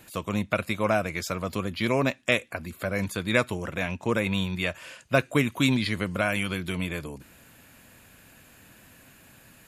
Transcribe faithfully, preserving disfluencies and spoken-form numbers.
con il particolare che Salvatore Girone è, a differenza di La Torre, ancora in India da quel quindici febbraio del duemiladodici.